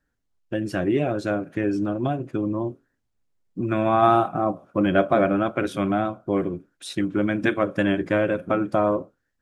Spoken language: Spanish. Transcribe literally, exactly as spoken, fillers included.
Pensaría, o sea, que es normal que uno no va a poner a pagar a una persona por simplemente por tener que haber faltado